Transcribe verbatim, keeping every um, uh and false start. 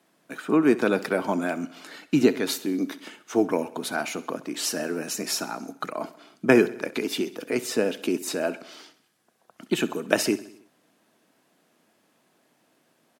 meg fölvételekre, hanem igyekeztünk foglalkozásokat is szervezni számukra. Bejöttek egy héten egyszer, kétszer, és akkor beszéd